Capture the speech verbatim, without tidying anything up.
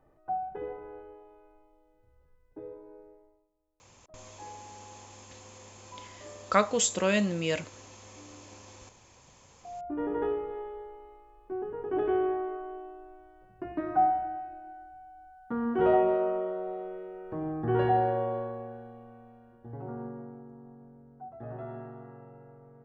Как устроен мир?